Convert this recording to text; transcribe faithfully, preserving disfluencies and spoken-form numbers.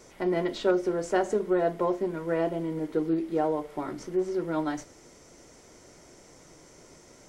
And then it shows the recessive red both in the red and in the dilute yellow form. So this is a real nice